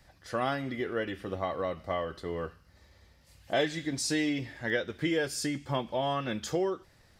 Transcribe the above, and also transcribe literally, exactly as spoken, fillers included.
trying to get ready for the Hot Rod Power Tour. As you can see, I got the P S C pump on and torque.